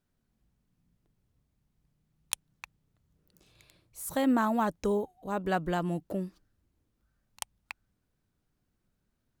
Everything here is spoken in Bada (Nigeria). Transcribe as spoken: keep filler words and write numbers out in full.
Sremawatu wa blabla mokung.